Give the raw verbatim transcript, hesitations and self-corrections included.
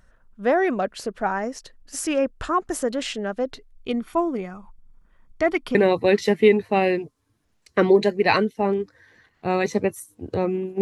very much surprised to see a pompous edition of it in folio. Dedicated. Genau, wollte ich auf jeden Fall am Montag wieder anfangen. Äh, ich habe jetzt ähm,